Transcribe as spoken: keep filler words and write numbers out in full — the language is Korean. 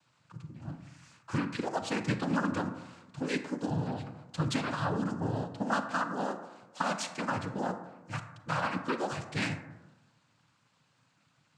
돈이 크고 전쟁을 하오는 뭐 도망가고 화친겨가지고 막 나라를 끌고 갈게.